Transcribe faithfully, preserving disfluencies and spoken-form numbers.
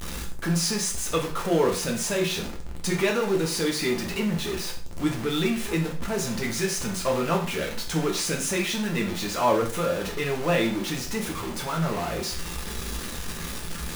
consists of a core of sensation, together with associated images, with belief in the present existence of an object to which sensation and images are referred in a way which is difficult to analyze.